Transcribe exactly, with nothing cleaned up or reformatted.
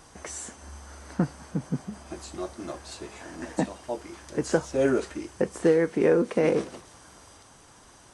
It's not an obsession, it's a hobby. It's, it's a therapy. It's therapy, okay.